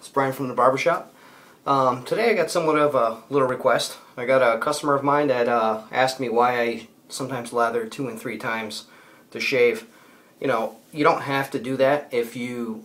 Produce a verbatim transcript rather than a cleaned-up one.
It's Brian from the barbershop. Um, today I got somewhat of a little request. I got a customer of mine that uh, asked me why I sometimes lather two and three times to shave. You know, you don't have to do that if you